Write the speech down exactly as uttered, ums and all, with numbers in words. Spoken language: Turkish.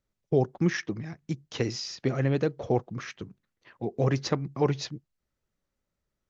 Korkmuştum ya. İlk kez bir animeden korkmuştum. O Oriçam, Oriçam